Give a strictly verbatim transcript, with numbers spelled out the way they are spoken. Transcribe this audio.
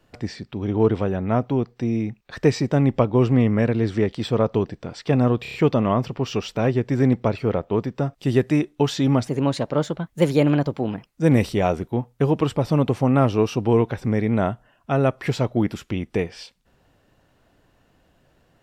του Γρηγόρη Βαλιανάτου ότι χτες ήταν η Παγκόσμια ημέρα λεσβιακής ορατότητας και αναρωτιόταν ο άνθρωπος σωστά γιατί δεν υπάρχει ορατότητα και γιατί όσοι είμαστε δημόσια πρόσωπα δεν βγαίνουμε να το πούμε. Δεν έχει άδικο. Εγώ προσπαθώ να το φωνάζω όσο μπορώ καθημερινά, αλλά ποιος ακούει τους ποιητές.